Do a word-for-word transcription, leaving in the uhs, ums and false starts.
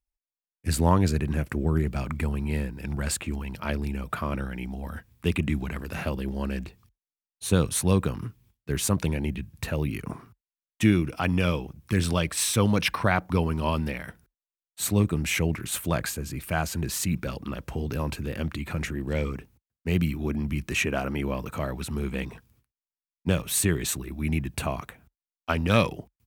As long as they didn't have to worry about going in and rescuing Eileen O'Connor anymore, they could do whatever the hell they wanted. So, Slocum, there's something I needed to tell you. Dude, I know. There's like so much crap going on there. Slocum's shoulders flexed as he fastened his seatbelt and I pulled onto the empty country road. Maybe you wouldn't beat the shit out of me while the car was moving. No, seriously, we need to talk. I know.